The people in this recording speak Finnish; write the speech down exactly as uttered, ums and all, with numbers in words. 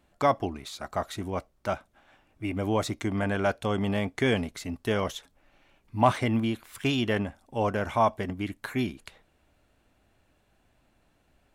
Kabulissa kaksi vuotta viime vuosikymmenellä toimineen Königsin teos Machen wir Frieden oder haben wir Krieg.